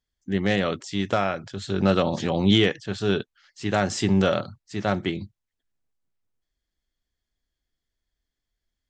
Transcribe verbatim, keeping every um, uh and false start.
里面有鸡蛋，就是那种溶液，就是鸡蛋心的鸡蛋饼。